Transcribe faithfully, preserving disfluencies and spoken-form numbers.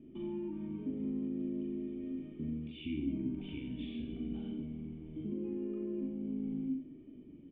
秋天深了，